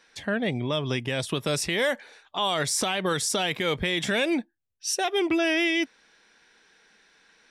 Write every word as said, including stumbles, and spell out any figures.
Turning lovely guest with us here, our cyber psycho patron, Seven Blade.